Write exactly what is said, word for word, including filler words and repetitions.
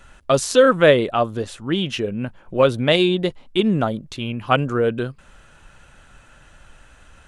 A survey of this region was made in nineteen hundred.